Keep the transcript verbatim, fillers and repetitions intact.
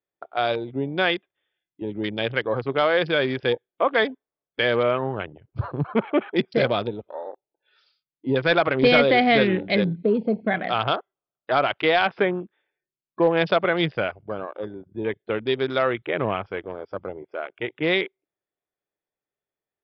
al Green Knight y el Green Knight recoge su cabeza y dice, ok, te veo en un año. y se va de lo... Y esa es la premisa. Sí, ese del, es el, del, el del... basic premise. Ajá. Ahora, ¿qué hacen con esa premisa? Bueno, el director David Lowery, ¿qué nos hace con esa premisa? ¿Qué, qué,